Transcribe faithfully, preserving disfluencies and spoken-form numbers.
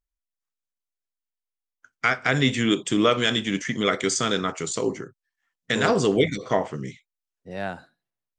I, I need you to, to love me. I need you to treat me like your son and not your soldier. And that was a wake-up call for me. Yeah.